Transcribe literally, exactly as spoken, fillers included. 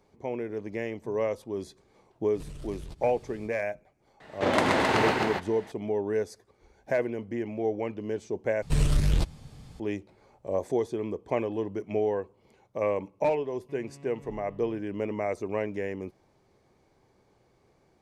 Component of the game for us was was was altering that, uh, making them absorb some more risk, having them be in more one-dimensional pass, uh, forcing them to punt a little bit more. Um, all of those things stem from our ability to minimize the run game. And